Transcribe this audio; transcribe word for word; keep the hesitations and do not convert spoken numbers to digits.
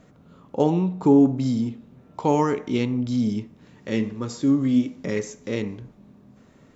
Ong Koh Bee Khor Ean Ghee and Masuri S N